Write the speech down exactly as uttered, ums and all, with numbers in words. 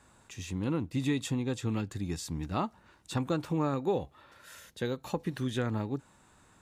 주시면은 디제이 천이가 전화를 드리겠습니다. 잠깐 통화하고 제가 커피 두 잔하고